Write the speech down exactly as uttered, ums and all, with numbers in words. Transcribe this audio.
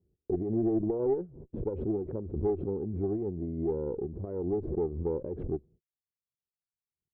If you need a lawyer, especially when it comes to personal injury and the uh, entire list of uh, expert